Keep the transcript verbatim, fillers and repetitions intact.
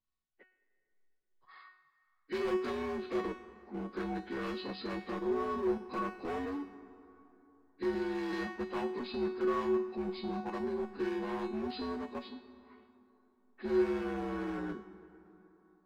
Hidratado, como tengo que hacer taruro para cola. Y después estaba por eso me quedaba con su mejor amigo que iba a conocer en la casa. Que